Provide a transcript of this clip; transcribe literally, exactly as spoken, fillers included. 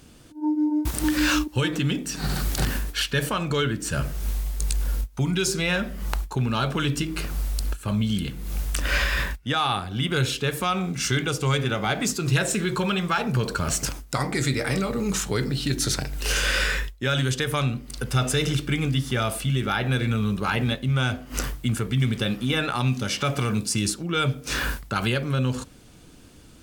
Heute mit Stefan Golbitzer, Bundeswehr, Kommunalpolitik, Familie. Ja, lieber Stefan, schön, dass du heute dabei bist und herzlich willkommen im Weiden-Podcast. Danke für die Einladung, freut mich hier zu sein. Ja, lieber Stefan, tatsächlich bringen dich ja viele Weidnerinnen und Weidner immer in Verbindung mit deinem Ehrenamt als Stadtrat und CSUler. Da werben wir noch